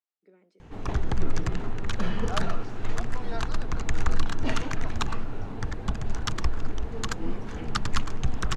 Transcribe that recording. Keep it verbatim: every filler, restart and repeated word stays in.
güvencesi.